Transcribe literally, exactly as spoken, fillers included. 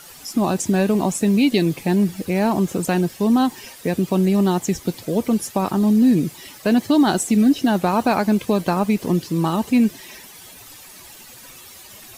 das nur als Meldung aus den Medien kennen. Er und seine Firma werden von Neonazis bedroht, und zwar anonym. Seine Firma ist die Münchner Werbeagentur David und Martin.